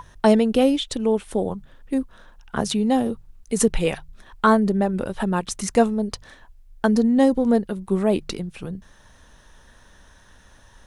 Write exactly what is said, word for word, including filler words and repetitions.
I am engaged to Lord Fawn, who, as you know, is a peer, and a member of Her Majesty's government, and a nobleman of great influence.